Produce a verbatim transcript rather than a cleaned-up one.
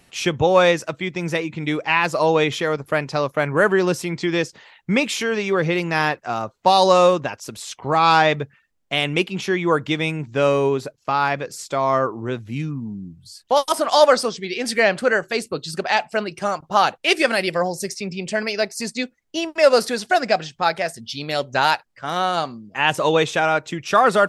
Shaboys, a few things that you can do. As always, share with a friend, tell a friend, wherever you're listening to this. Make sure that you are hitting that uh, follow, that subscribe, and making sure you are giving those five-star reviews. Follow us on all of our social media, Instagram, Twitter, Facebook. Just go at Friendly Comp Pod. If you have an idea for a whole sixteen-team tournament you'd like to see us do, email those to us at friendly competition podcast at gmail dot com. As always, shout out to Charizard